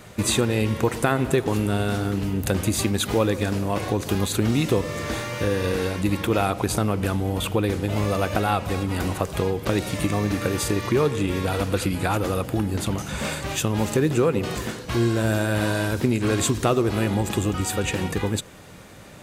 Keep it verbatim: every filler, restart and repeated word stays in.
Edizione importante con eh, tantissime scuole che hanno accolto il nostro invito, eh, addirittura quest'anno abbiamo scuole che vengono dalla Calabria, quindi hanno fatto parecchi chilometri per essere qui oggi, dalla Basilicata, dalla Puglia, insomma ci sono molte regioni, il, quindi il risultato per noi è molto soddisfacente. Come